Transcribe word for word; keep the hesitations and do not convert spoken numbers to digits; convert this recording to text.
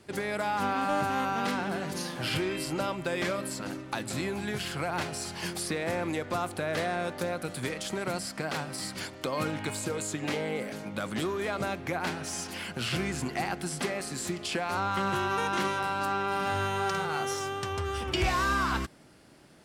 Жизнь нам дается один лишь раз. Все мне повторяют этот вечный рассказ. Только все сильнее давлю я на газ. Жизнь — это здесь и сейчас. Я